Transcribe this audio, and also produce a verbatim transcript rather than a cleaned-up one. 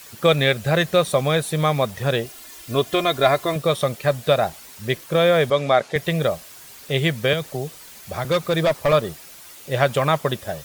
ଏକ ନିର୍ଦ୍ଧାରିତ ସମୟ ସୀମା ମଧ୍ୟରେ ନୂତନ ଗ୍ରାହକଙ୍କ ସଂଖ୍ୟା ଦ୍ୱାରା ବିକ୍ରୟ ଏବଂ ମାର୍କେଟିଂର ଏହି ବ୍ୟୟକୁ ଭାଗ କରିବା ଫଳରେ ଏହା ଜଣାପଡ଼ିଥାଏ ।